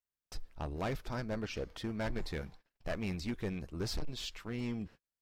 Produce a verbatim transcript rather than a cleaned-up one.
a lifetime membership to Magnatune. That means you can listen, stream,